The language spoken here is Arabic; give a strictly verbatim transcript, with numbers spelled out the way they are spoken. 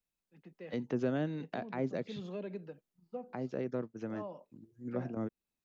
بتتاخد انت زمان بتتاخد عايز بتفاصيل اكشن، صغيره جدا بالظبط. عايز اي ضرب زمان. اه ف الواحد لما